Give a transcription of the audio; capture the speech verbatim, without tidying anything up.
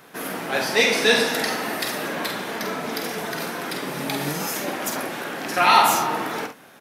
Als nächstes Gras.